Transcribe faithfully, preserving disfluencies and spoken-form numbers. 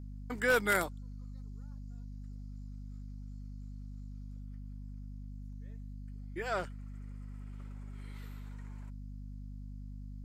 I'm good now. Ready? Yeah.